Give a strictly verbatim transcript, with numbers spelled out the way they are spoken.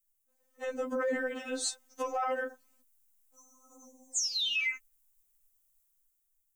And the brighter it is, the louder.